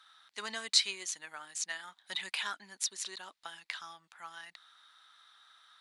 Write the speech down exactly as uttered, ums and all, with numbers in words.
There were no tears in her eyes now, and her countenance was lit up by a calm pride.